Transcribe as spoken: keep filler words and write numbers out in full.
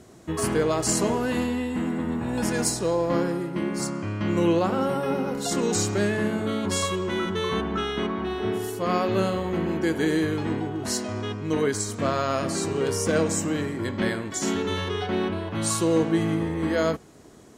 Constelações e sóis no lar suspenso falam de Deus no espaço excelso e imenso, sob a